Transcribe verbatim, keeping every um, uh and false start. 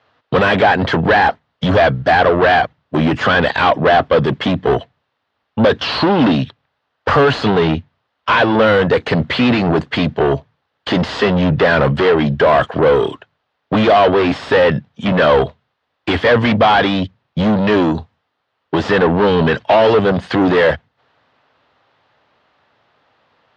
When I got into rap, you have battle rap where you're trying to out-rap other people. But truly, personally, I learned that competing with people can send you down a very dark road. We always said, you know, if everybody you knew was in a room and all of them threw their